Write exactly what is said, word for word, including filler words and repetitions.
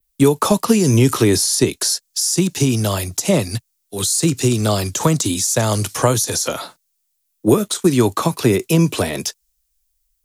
Your cochlear nucleus six C P nine ten or C P nine twenty sound processor works with your cochlear implant